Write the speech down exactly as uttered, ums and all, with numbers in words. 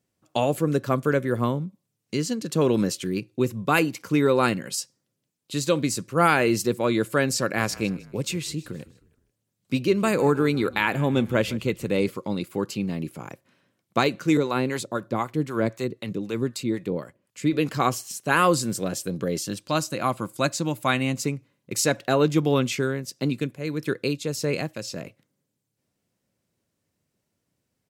all from the comfort of your home, isn't a total mystery with Byte clear aligners. Just don't be surprised if all your friends start asking, what's your secret? Begin by ordering your at-home impression kit today for only fourteen ninety-five dollars. Byte clear aligners are doctor-directed and delivered to your door. Treatment costs thousands less than braces, plus they offer flexible financing, accept eligible insurance, and you can pay with your H S A F S A.